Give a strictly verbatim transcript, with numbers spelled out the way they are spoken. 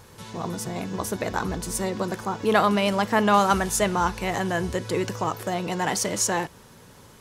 what am I saying? What's the bit that I meant to say when the clap? You know what I mean? Like, I know that I meant to say market and then they do the clap thing and then I say set.